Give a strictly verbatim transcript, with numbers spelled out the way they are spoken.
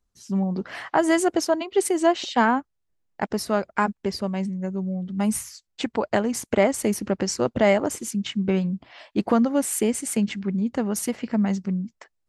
do mundo. Às vezes a pessoa nem precisa achar a pessoa a pessoa mais linda do mundo, mas tipo, ela expressa isso pra pessoa pra ela se sentir bem. E quando você se sente bonita, você fica mais bonita.